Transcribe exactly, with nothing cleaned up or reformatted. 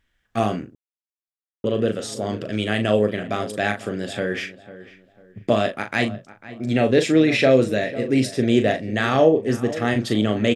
Um, a little bit of a slump. I mean, I know we're going to bounce back from this, Hirsch, but I, I, you know, this really shows that, at least to me, that now is the time to, you know, make